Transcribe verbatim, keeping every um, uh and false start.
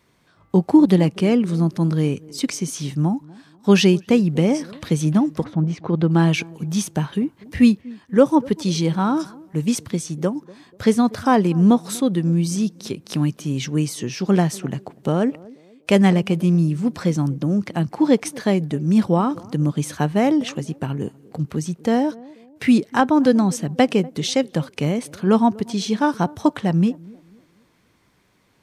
au cours de laquelle vous entendrez successivement Roger Taillibert, président, pour son discours d'hommage aux disparus, puis Laurent Petit-Gérard, le vice-président, présentera les morceaux de musique qui ont été joués ce jour-là sous la coupole. Canal Académie vous présente donc un court extrait de Miroir de Maurice Ravel, choisi par le compositeur, puis, abandonnant sa baguette de chef d'orchestre, Laurent Petit-Gérard a proclamé